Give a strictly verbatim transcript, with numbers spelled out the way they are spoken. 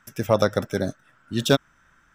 इस्तिफादा करते रहें। ये